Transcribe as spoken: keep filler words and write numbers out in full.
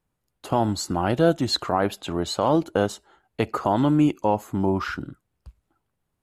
Tom Snyder describes the result as "economy of motion".